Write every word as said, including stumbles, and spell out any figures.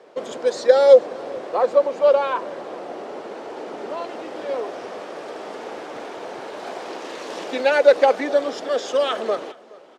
Muito especial, nós vamos orar. Em nome de Deus. Que nada que a vida nos transforma